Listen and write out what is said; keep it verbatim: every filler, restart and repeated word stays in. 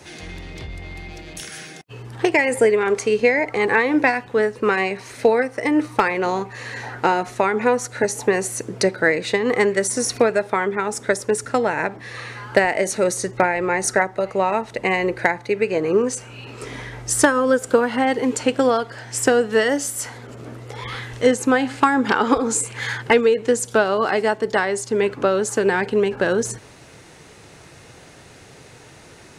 Hey guys, Lady Mom T here, and I am back with my fourth and final uh, farmhouse Christmas decoration, and this is for the farmhouse Christmas collab that is hosted by My Scrapbook Loft and Crafty Beginnings. So let's go ahead and take a look. So this is my farmhouse. I made this bow. I got the dies to make bows, so now I can make bows.